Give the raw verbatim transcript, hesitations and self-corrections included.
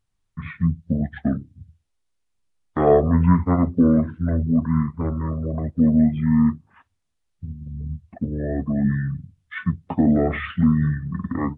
এসে পৌঁছাবো। তা আমি যেখানে পড়াশোনা করি এখানে মনে করো যে উম, তোমার ওই শীতকাল আসলেই